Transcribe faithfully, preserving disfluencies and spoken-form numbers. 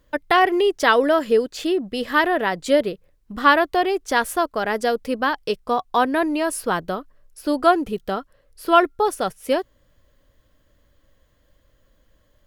କଟାର୍ନି ଚାଉଳ ହେଉଛି ବିହାର ରାଜ୍ୟରେ ଭାରତରେ ଚାଷ କରାଯାଉଥିବା ଏକ ଅନନ୍ୟ ସ୍ୱାଦ, ସୁଗନ୍ଧିତ, ସ୍ୱଳ୍ପ ଶସ୍ୟ ।